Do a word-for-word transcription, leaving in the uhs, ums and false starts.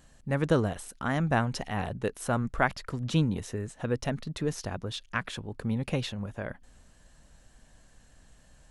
Nevertheless, I am bound to add that some practical geniuses have attempted to establish actual communication with her.